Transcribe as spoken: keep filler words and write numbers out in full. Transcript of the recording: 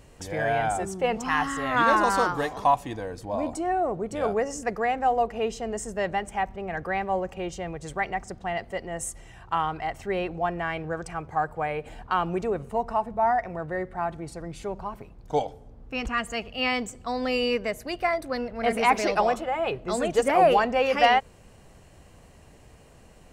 experience. Yeah. It's fantastic. Wow. You guys also have great coffee there as well. We do, we do. Yeah. This is the Granville location. This is the events happening in our Granville location, which is right next to Planet Fitness um, at three eight one nine Rivertown Parkway. Um, we do have a full coffee bar, and we're very proud to be serving Shul coffee. Cool. Fantastic. And only this weekend? When, when it's actually available? Only today. This only is just today. a one-day event.